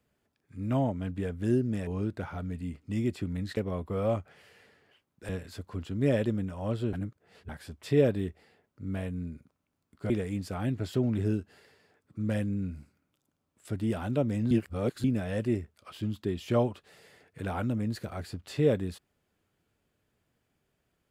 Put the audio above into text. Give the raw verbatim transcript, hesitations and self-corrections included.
Når man bliver ved med noget, der har med de negative mennesker at gøre, altså konsumere af det, men også acceptere det, man gør det af ens egen personlighed, man, fordi andre mennesker griner af det og synes, det er sjovt, eller andre mennesker accepterer det,